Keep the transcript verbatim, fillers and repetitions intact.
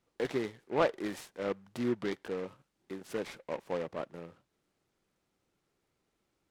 Okay, what is a deal breaker in search of for your partner?